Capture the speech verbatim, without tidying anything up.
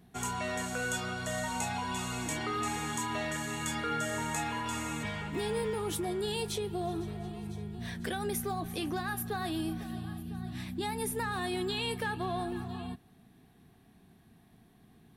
Мне не нужно ничего, кроме слов и глаз твоих. Я не знаю никого,